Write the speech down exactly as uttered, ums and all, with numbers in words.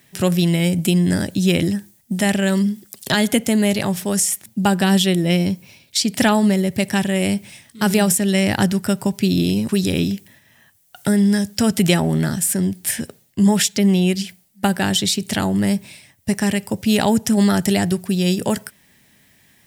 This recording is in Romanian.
provine din el. Dar alte temeri au fost bagajele și traumele pe care aveau să le aducă copiii cu ei. În totdeauna sunt moșteniri, bagaje și traume pe care copiii automat le aduc cu ei, ori